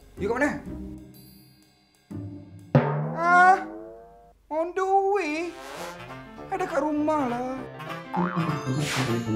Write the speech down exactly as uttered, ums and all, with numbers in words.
You kat mana? Ah, on the way. Ada kat rumah lah.